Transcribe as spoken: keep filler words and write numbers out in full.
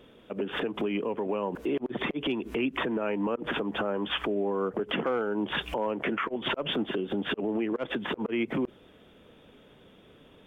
is simply overwhelmed. It was taking eight to nine months sometimes for returns on controlled substances. And so when we arrested somebody who